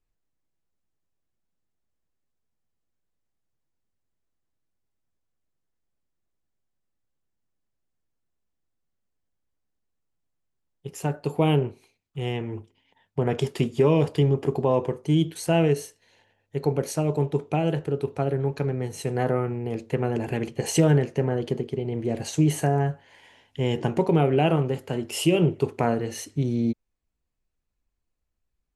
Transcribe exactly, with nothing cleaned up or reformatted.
Exacto, Juan. Em, bueno, aquí estoy yo, estoy muy preocupado por ti. Tú sabes, he conversado con tus padres, pero tus padres nunca me mencionaron el tema de la rehabilitación, el tema de que te quieren enviar a Suiza. Eh, tampoco me hablaron de esta adicción tus padres.